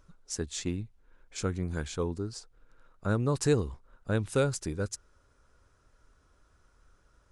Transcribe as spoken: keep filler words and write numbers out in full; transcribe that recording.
said she, shrugging her shoulders. I am not ill. I am thirsty, that's